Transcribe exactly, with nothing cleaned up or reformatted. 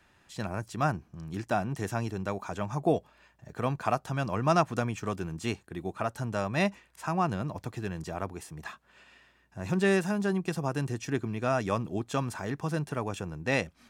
하진 않았지만 음, 일단 대상이 된다고 가정하고 그럼 갈아타면 얼마나 부담이 줄어드는지 그리고 갈아탄 다음에 상환은 어떻게 되는지 알아보겠습니다. 현재 사연자님께서 받은 대출의 금리가 연 오 점 사일 퍼센트라고 하셨는데